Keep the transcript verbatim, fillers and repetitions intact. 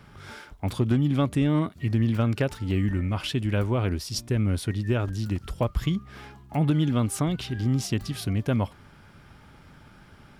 Entre deux mille vingt et un et deux mille vingt-quatre, il y a eu le marché du lavoir et le système solidaire dit des trois prix. En deux mille vingt-cinq, l'initiative se métamorphose.